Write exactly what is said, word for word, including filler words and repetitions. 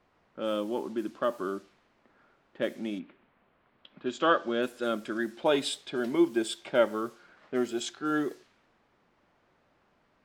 uh, what would be the proper technique. To start with, um, to replace, to remove this cover, there's a screw